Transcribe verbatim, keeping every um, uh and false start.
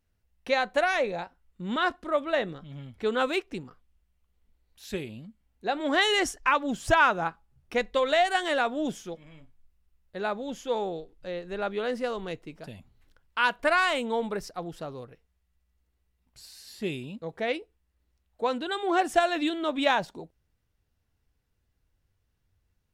que atraiga más problemas uh-huh. que una víctima. Sí. Las mujeres abusadas que toleran el abuso, uh-huh. el abuso eh, de la violencia doméstica, sí. atraen hombres abusadores. Sí. ¿Ok? Cuando una mujer sale de un noviazgo